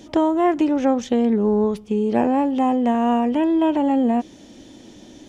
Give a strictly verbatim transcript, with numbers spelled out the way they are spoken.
Togar di los rauselos, tira la la la la la la la la.